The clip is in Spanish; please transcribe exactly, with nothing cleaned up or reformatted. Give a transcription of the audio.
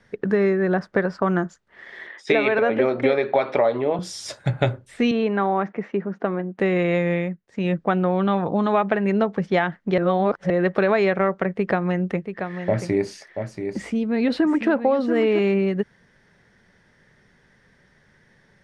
de, de las personas. La Sí, pero verdad es yo, yo que de cuatro años. sí, no, es que sí, justamente, sí, cuando uno, uno va aprendiendo, pues ya, ya no, eh, de prueba y error prácticamente, prácticamente. Así es, así es. Sí, me- yo soy mucho de juegos de,